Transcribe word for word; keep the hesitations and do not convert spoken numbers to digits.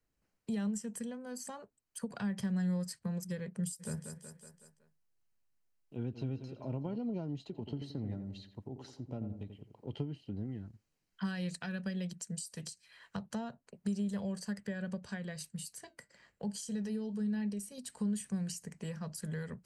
Yanlış hatırlamıyorsam çok erkenden yola çıkmamız gerekmişti. Evet evet. Arabayla mı gelmiştik, otobüsle mi gelmiştik? Bak o kısım bende pek yok. Otobüstü değil mi ya? Hayır, arabayla gitmiştik. Hatta biriyle ortak bir araba paylaşmıştık. O kişiyle de yol boyu neredeyse hiç konuşmamıştık diye hatırlıyorum.